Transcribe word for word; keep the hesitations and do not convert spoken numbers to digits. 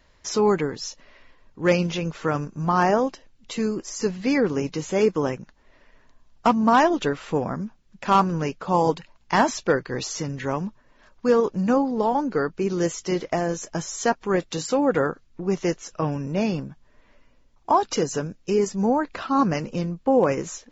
disorders, ranging from mild to severely disabling. A milder form, commonly called Asperger's syndrome, will no longer be listed as a separate disorder with its own name. Autism is more common in boys